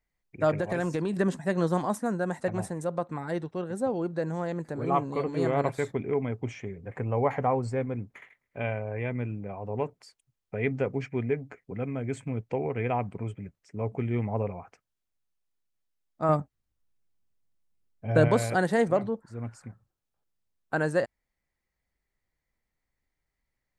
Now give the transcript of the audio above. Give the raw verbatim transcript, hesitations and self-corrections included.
طب ده لكن كلام عايز، جميل، ده مش محتاج نظام اصلا، ده محتاج انا مثلا يظبط مع اي دكتور غذاء ويبدا ان هو يعمل ويلعب تمارين يوميه كارديو مع ويعرف نفسه. ياكل ايه وما ياكلش ايه. لكن لو واحد عاوز يعمل آه يعمل عضلات، فيبدا بوش بول ليج، ولما جسمه يتطور يلعب بروز بليت اللي هو كل يوم عضله واحده. اه. طيب بص، آه انا شايف تمام برضو، زي ما تسمع. انا زي